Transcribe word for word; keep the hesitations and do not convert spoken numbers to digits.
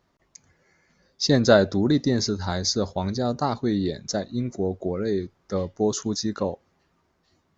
现在独立电视台是皇家大汇演在英国国内的播出机构。